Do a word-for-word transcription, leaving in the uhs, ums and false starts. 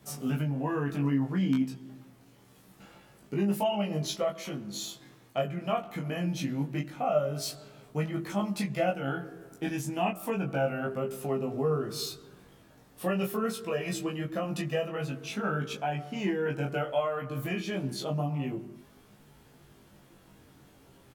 living word, and we read, "But in the following instructions, I do not commend you, because when you come together, it is not for the better, but for the worse. For in the first place, when you come together as a church, I hear that there are divisions among you."